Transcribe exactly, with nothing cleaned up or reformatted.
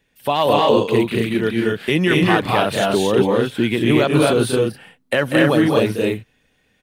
Follow, Follow OK Computer, Computer in your, in podcast, your podcast stores so you get new episodes every, every Wednesday. Wednesday.